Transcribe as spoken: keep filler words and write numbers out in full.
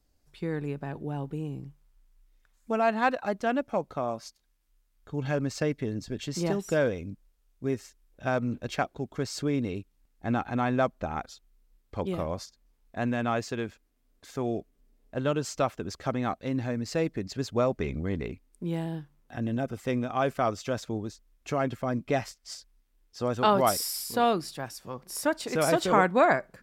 purely about well-being? Well, I'd had I'd done a podcast called Homo Sapiens, which is still yes. going, with um, a chap called Chris Sweeney, and I, and I loved that podcast. Yeah. And then I sort of thought a lot of stuff that was coming up in Homo Sapiens was well-being, really. Yeah. And another thing that I found stressful was trying to find guests. So I thought, oh, right, it's so stressful. It's such it's so such thought, hard work.